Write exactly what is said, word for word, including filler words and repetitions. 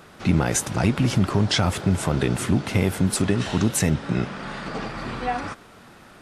Die meist weiblichen Kundschaften von den Flughäfen zu den Produzenten.